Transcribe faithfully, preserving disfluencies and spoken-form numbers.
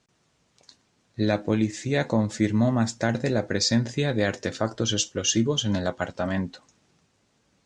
La policía confirmó más tarde la presencia de artefactos explosivos en el apartamento.